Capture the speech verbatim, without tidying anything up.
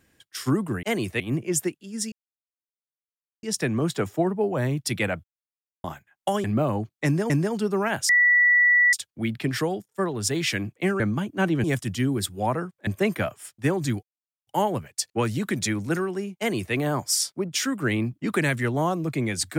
TruGreen Anything is the easiest and most affordable way to get a on. All you mow, and they'll and they'll do the rest. Weed control, fertilization, area might not even have to do is water and think of. They'll do all of it, while you can do literally anything else. With TruGreen, you can have your lawn looking as good